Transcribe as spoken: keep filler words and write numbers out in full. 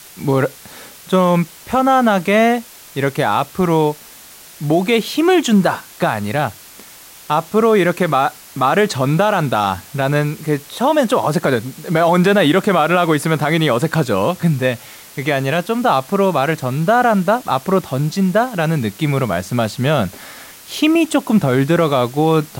뭐 좀 편안하게 이렇게 앞으로 목에 힘을 준다가 아니라 앞으로 이렇게 마, 말을 전달한다라는 그 처음엔 좀 어색하죠. 언제나 이렇게 말을 하고 있으면 당연히 어색하죠. 근데 그게 아니라 좀 더 앞으로 말을 전달한다, 앞으로 던진다라는 느낌으로 말씀하시면 힘이 조금 덜 들어가고